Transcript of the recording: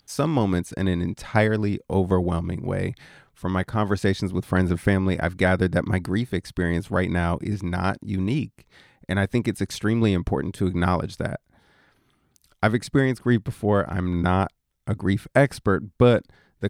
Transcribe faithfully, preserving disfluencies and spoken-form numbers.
some moments in an entirely overwhelming way. From my conversations with friends and family, I've gathered that my grief experience right now is not unique, and I think it's extremely important to acknowledge that. I've experienced grief before. I'm not a grief expert, but the